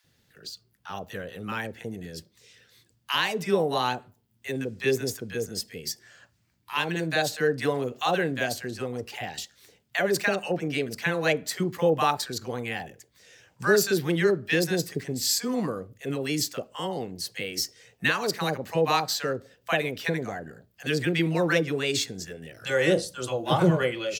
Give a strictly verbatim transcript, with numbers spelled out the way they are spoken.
out there, in my opinion, is I deal a lot in the business-to-business space. I'm an investor dealing with other investors dealing with cash. Everything's kind of open game. It's kind of like two pro boxers going at it. Versus when you're business to consumer in the lease to own space, now it's kind of like a pro boxer fighting a kindergartner. And there's going to be more regulations in there. There is. There's a lot more regulations.